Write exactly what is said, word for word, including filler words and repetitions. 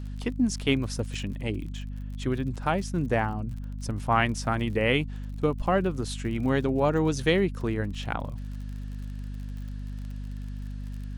kittens came of sufficient age, she would entice them down, some fine sunny day, to a part of the stream where the water was very clear and shallow.